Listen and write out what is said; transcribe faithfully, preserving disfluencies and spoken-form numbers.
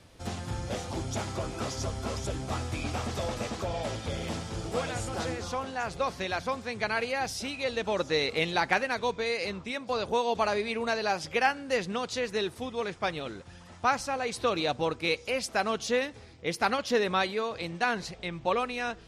Escucha con nosotros el partidazo de COPE. Buenas noches, son las doce, las once en Canarias. Sigue el deporte en la cadena COPE, en tiempo de juego para vivir una de las grandes noches del fútbol español. Pasa la historia porque esta noche, esta noche de mayo, en Gdańsk, en Polonia,